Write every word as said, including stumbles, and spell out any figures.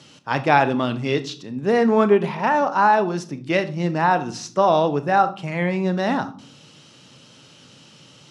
I got him unhitched and then wondered how I was to get him out of the stall without carrying him out.